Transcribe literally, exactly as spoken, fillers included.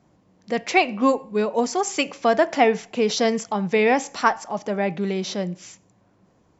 The trade group will also seek further clarifications on various parts of the regulations